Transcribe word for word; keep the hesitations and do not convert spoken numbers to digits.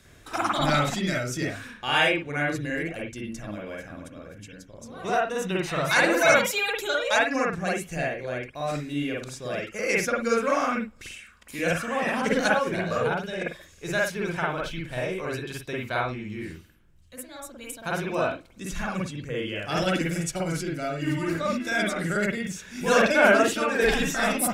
No, she knows, yeah. I, when I was married, I didn't tell my wife how much my life insurance policy was. Well, that's no trust. I didn't want to, I didn't want a price tag, like, on me. I was like, hey, if something goes wrong, you know? So wait, how do they tell you that? How do they, is that to do with how much you pay, or is it just they value you? Isn't it also based on how does it work? It's how much you pay, yeah. I like it if it's how much they value you. That's great. Well, no, no, surely they just